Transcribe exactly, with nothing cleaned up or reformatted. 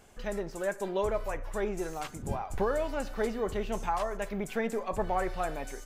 tendon, so they have to load up like crazy to knock people out. Burials has crazy rotational power that can be trained through upper body plyometrics.